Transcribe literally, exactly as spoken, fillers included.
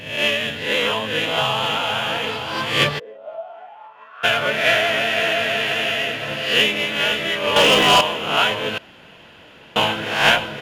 It's the only life ever had, singing as we go along like